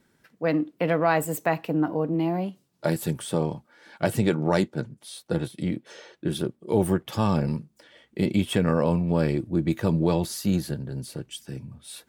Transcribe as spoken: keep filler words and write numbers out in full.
when it arises back in the ordinary? I think so. I think it ripens. That is, you, there's a, over time, each in our own way, we become well seasoned in such things.